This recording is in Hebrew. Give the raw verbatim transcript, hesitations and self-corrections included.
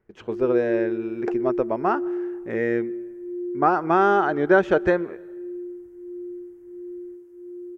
שחוזר לקדמת הבמה. מה, מה, אני יודע שאתם